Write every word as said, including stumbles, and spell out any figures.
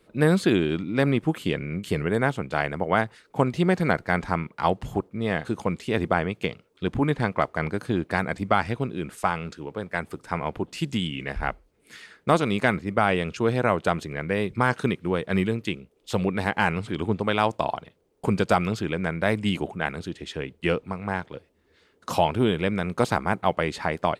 ในหนังสือเล่มนี้ผู้เขียนเขียนไว้ได้น่าสนใจนะบอกว่าคนที่ไม่ถนัดการทำ output เนี่ยคือคนที่อธิบายไม่เก่งหรือพูดในทางกลับกันก็คือการอธิบายให้คนอื่นฟังถือว่าเป็นการฝึกทำ output ที่ดีนะครับนอกจากนี้การอธิบายยังช่วยให้เราจำสิ่งนั้นได้มากขึ้นอีกด้วยอันนี้เรื่องจริงสมมุตินะฮะอ่านหนังสือแล้วคุณต้องไปเล่าต่อเนี่ยคุณจะจำหนังสือเล่มนั้นได้ดีกว่าคุณอ่านหนังสือเฉยๆเยอะมากๆเลยของที่อยู่ในเล่มนั้นก็สามารถเอาไปใช้ต่อ